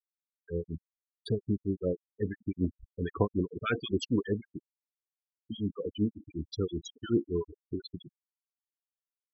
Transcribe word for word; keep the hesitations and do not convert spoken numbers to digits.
um, tell people about everything on the continent. If I think through everything, you've got a duty to tell the spirit world what to do.